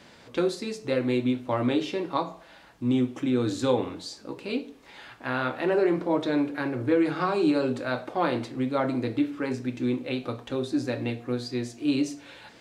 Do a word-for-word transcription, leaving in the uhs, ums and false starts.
Mitosis, there may be formation of nucleosomes. Okay. Uh, another important and very high yield uh, point regarding the difference between apoptosis and necrosis is